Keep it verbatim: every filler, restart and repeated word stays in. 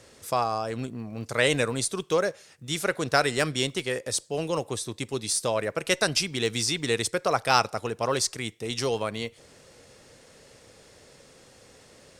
fa un, un trainer, un istruttore, di frequentare gli ambienti che espongono questo tipo di storia, perché è tangibile, è visibile rispetto alla carta con le parole scritte. I giovani